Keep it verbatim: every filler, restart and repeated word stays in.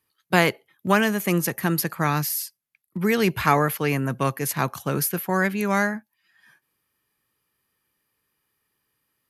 But one of the things that comes across really powerfully in the book is how close the four of you are.